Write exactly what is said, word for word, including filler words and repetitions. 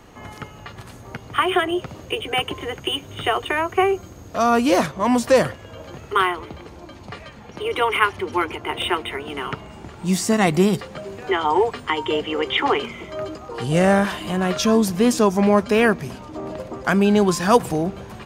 Hi, honey. Did you make it to the Feast shelter okay? Uh, yeah, almost there. Miles, you don't have to work at that shelter, you know. You said I did. No, I gave you a choice. Yeah, and I chose this over more therapy. I mean, it was helpful,